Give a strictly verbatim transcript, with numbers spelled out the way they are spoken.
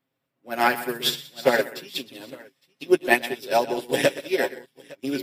when I first started teaching him, he would bench with his elbows way up here. He was